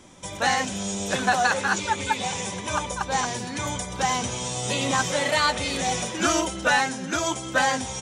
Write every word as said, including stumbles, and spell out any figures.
Lupin, Lupin, inafferrabile. Lupin, Lupin.